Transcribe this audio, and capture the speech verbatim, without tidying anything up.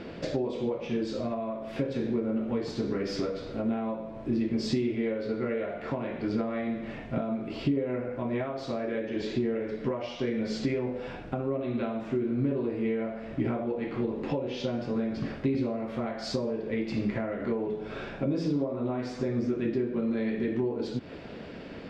Sports watches are fitted with an Oyster bracelet, and now, as you can see here, it's a very iconic design. Um, here on the outside edges here it's brushed stainless steel, and running down through the middle here you have what they call the polished center links. These are in fact solid eighteen karat gold, and this is one of the nice things that they did when they, they brought this